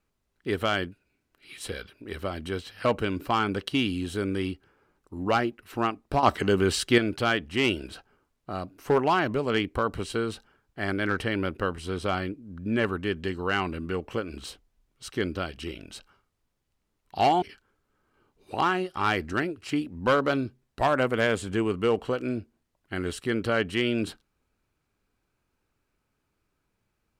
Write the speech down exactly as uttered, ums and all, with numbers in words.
If I, he said, if I just help him find the keys in the right front pocket of his skin-tight jeans. Uh, for liability purposes and entertainment purposes, I never did dig around in Bill Clinton's skin-tight jeans. All why I drink cheap bourbon, part of it has to do with Bill Clinton and his skin-tight jeans.